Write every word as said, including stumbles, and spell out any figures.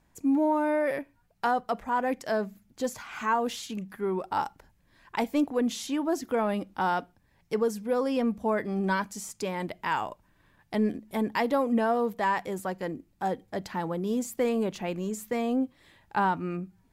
It's more of a product of just how she grew up. I think when she was growing up, it was really important not to stand out. And and I don't know if that is like a, a, a Taiwanese thing, a Chinese thing. Um,